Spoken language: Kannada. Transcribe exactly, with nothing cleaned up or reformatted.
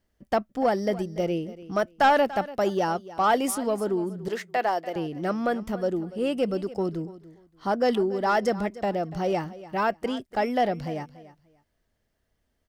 ತಪ್ಪು ಅಲ್ಲದಿದ್ದರೆ ಮತ್ತಾರ ತಪ್ಪಯ್ಯ, ಪಾಲಿಸುವವರು ದೃಷ್ಟರಾದರೆ ನಮ್ಮಂಥವರು ಹೇಗೆ ಬದುಕೋದು? ಹಗಲು ರಾಜಭಟ್ಟರ ಭಯ, ರಾತ್ರಿ ಕಳ್ಳರ ಭಯ.